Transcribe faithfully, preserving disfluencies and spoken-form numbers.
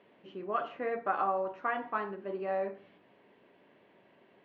She watched her, but I'll try and find the video.